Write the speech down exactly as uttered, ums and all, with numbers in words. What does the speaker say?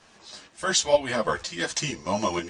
First of all, we have our T F T MoMo